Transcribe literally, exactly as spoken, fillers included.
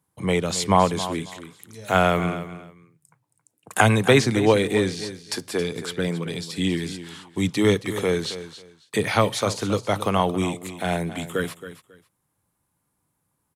made us smile this week. Um, and basically what it is, to, to explain what it is to you, is we do it because it helps us to look back on our week and be grateful.